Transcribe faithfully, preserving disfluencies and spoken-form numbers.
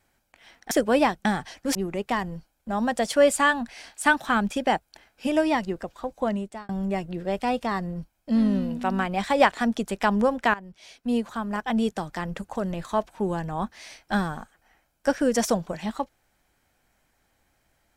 รู้สึกว่าอยากอ่ะรู้สึกอยู่ด้วยกันเนาะมันจะช่วยสร้างสร้างความที่แบบเฮ้ยเราอยากอยู่กับครอบครัวนี้จังอยากอยู่ใกล้ๆกันอืมประมาณนี้ค่ะอยากทำกิจกรรมร่วมกันมีความรักอันดีต่อกันทุกคนในครอบครัวเนาะอ่าก็คือจะส่งผลให้ครอบ